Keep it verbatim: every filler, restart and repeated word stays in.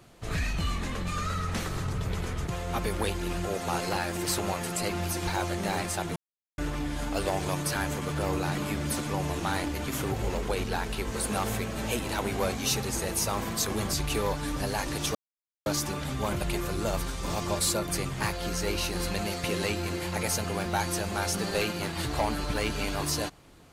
I've been waiting all my life for someone to take me to paradise. I've been a long, long time for a girl like you to blow my mind, and you threw it all away like it was nothing. Hated how we were, you should have said something. So insecure, the lack of trusting, weren't looking for love, but I got sucked in accusations, manipulating. I guess I'm going back to masturbating, contemplating on separate